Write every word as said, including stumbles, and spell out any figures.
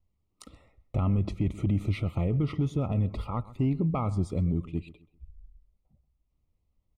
Damit wird für die Fischereibeschlüsse eine tragfähige Basis ermöglicht.